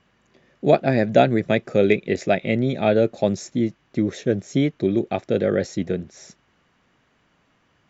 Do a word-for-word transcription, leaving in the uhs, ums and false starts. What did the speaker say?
what I have done with my colleagues is like any other constituency to look after the residents